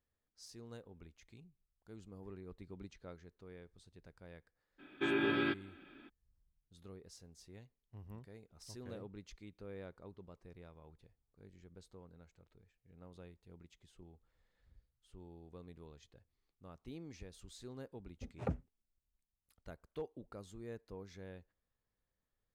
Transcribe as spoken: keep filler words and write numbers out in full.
silné obličky. Keď už sme hovorili o tých obličkách, že to je v podstate taká jak zdroj, zdroj esencie. Uh-huh. Okay? A silné okay. obličky to je jak autobatéria v aute. Okay? Čiže bez toho nenaštartuješ. Že naozaj tie obličky sú, sú veľmi dôležité. No a tým, že sú silné obličky, tak to ukazuje to, že